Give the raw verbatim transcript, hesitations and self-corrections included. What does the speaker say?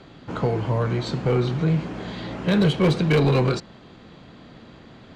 cold hardy supposedly, and they're supposed to be a little bit